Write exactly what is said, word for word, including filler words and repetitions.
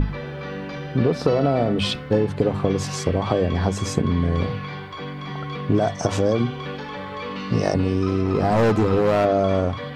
بص، هو انا مش شايف كده خالص الصراحة، يعني حاسس ان لا، فاهم؟ يعني عادي، هو